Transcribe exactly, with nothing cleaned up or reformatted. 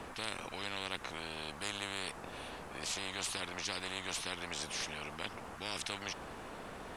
oyun olarak e, belli bir şeyi gösterdi, mücadeleyi gösterdiğimizi düşünüyorum ben. Bu hafta